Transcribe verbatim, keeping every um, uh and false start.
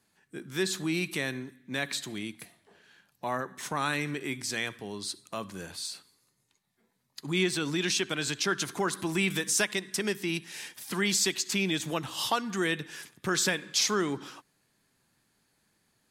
This week and next week are prime examples of this. We as a leadership and as a church, of course, believe that Second Timothy three sixteen is one hundred percent true.